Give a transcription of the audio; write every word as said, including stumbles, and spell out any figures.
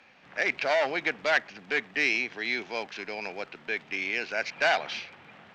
Hey, Tall, when we get back to the Big D, for you folks who don't know what the Big D is, that's Dallas.